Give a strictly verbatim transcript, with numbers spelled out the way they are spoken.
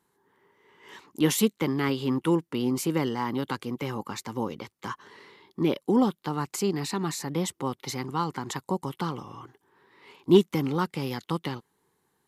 Jos sitten näihin tulppiin sivellään jotakin tehokasta voidetta, ne ulottavat siinä samassa despoottisen valtansa koko taloon. Niiden lakeja toteutetaan.